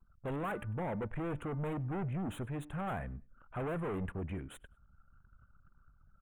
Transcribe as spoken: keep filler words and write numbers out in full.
The light Bob appears to have made good use of his time, however introduced.